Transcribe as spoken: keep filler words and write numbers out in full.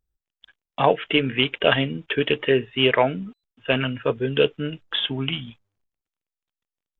Auf dem Weg dahin tötete Se Rong seinen Verbündeten Xu Li.